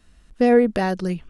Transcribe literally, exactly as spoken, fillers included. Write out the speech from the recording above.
Very badly.